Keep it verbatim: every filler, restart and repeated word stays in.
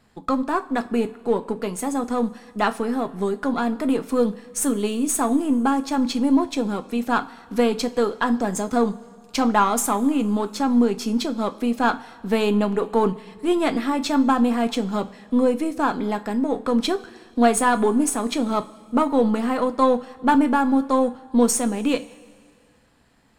Công tác đặc biệt của Cục Cảnh sát Giao thông đã phối hợp với công an các địa phương xử lý sáu nghìn ba trăm chín mươi mốt trường hợp vi phạm về trật tự an toàn giao thông. Trong đó sáu nghìn một trăm mười chín trường hợp vi phạm về nồng độ cồn, ghi nhận hai trăm ba mươi hai trường hợp người vi phạm là cán bộ công chức. Ngoài ra bốn mươi sáu trường hợp, bao gồm mười hai ô tô, ba mươi ba mô tô, một xe máy điện,